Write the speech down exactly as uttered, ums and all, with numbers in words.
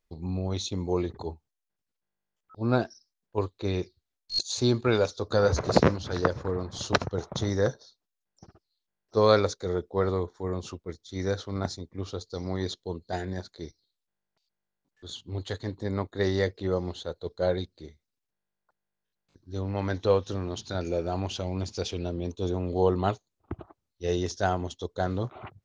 muy simbólico. Una, porque siempre las tocadas que hicimos allá fueron súper chidas. Todas las que recuerdo fueron súper chidas, unas incluso hasta muy espontáneas que pues mucha gente no creía que íbamos a tocar y que de un momento a otro nos trasladamos a un estacionamiento de un Walmart y ahí estábamos tocando.